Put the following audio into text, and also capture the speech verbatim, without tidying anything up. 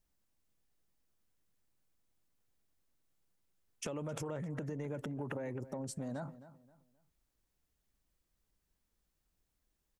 चलो मैं थोड़ा हिंट देने का तुमको ट्राई करता हूँ इसमें, है ना।